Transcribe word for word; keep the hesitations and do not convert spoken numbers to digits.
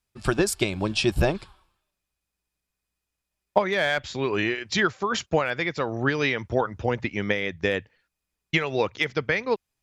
for this game, wouldn't you think? Oh, yeah, absolutely. To your first point, I think it's a really important point that you made that, you know, look, if the Bengals